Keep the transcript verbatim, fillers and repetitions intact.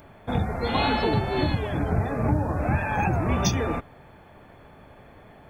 As we cheer